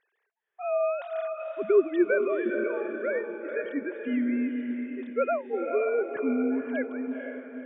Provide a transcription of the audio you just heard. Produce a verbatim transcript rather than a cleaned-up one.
For those of you that might know, right, this series is about over two